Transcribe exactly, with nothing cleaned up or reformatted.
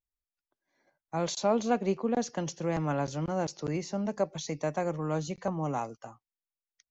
Els sòls agrícoles que ens trobem a la zona d'estudi són de capacitat agrològica molt alta.